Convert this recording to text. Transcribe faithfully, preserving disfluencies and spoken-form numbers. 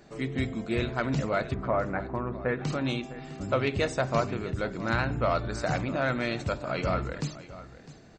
توی گوگل همین عبارت کار نکن رو سرچ کنید تا به یکی از صفحات وبلاگ من به آدرس امین آرامش دات آی آر برسید.